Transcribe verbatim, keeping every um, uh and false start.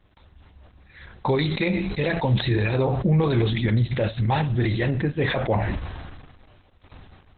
Koike era considerado uno de los guionistas más brillantes de Japón.